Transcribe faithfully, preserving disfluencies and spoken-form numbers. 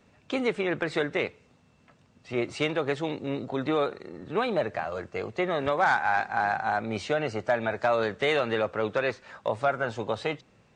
¿Quién define el precio del té? Si, siento que es un, un cultivo... No hay mercado del té. Usted no, no va a, a, a Misiones y está el mercado del té donde los productores ofertan su cosecha.